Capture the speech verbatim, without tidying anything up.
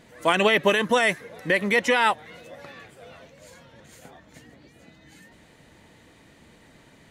Find a way, put it in play. Make him get you out.